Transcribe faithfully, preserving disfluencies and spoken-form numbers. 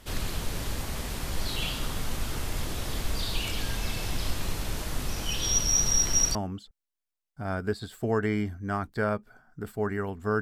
Uh, this is forty knocked up, the forty-year-old Virgin.